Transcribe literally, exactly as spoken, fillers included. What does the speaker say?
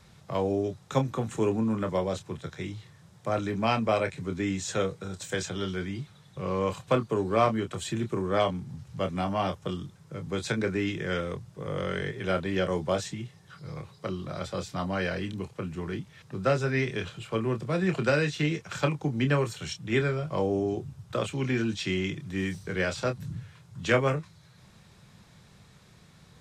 او کم کم فورمونو نه باواز پورته کوي پارلیمان باره کې به دې فیصله لري خپل پروګرام یو تفصیلی پروګرام برنامه خپل بڅنګ دی اعلان یا روباسي خپل اساسنامه یا عین خپل جوړي نو دا ځلې سوال ورته پاتې خدای چې خلکو مینه ورسره ډیره او تاسو لیدل چې د ریاست جبر